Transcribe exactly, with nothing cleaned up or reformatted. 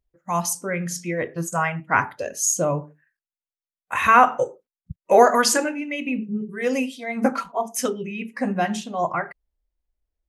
Prospering Spirit Design practice. So how, or, or some of you may be really hearing the call to leave conventional architecture.